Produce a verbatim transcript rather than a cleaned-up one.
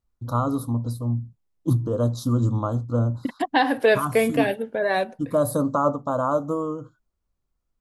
em casa, eu sou uma pessoa imperativa demais para Pra ficar em casa parado. ficar sentado, parado.